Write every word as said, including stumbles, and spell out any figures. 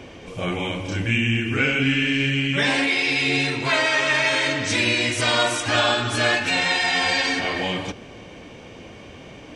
I want to be ready, ready when Jesus comes again. I want to